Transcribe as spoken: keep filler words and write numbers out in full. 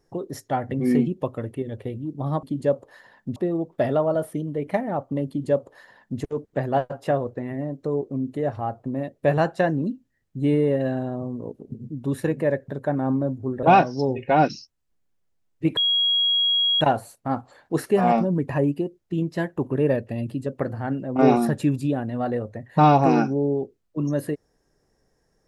को स्टार्टिंग से हम्म। ही पकड़ के रखेगी वहां की। जब पे वो पहला वाला सीन देखा है आपने कि जब जो पहलाचा होते हैं तो उनके हाथ में, पहलाचा नहीं, ये अ, दूसरे कैरेक्टर का नाम मैं भूल रहा, विकास वो विकास। विकास, हाँ। उसके हाथ हाँ में मिठाई के तीन चार टुकड़े रहते हैं कि जब प्रधान वो हाँ सचिव जी आने वाले होते हैं हाँ तो हाँ वो उनमें से